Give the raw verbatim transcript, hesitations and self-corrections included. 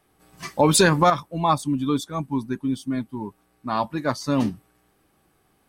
Observar o máximo de dois campos de conhecimento na aplicação